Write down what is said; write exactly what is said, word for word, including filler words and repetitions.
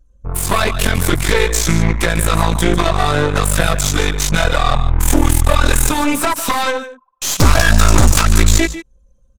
Zweikämpfe, Grätschen, Gänsehaut überall, das Herz schlägt schneller. Fußball ist unser Fall. Schnell, Taktik, Schied.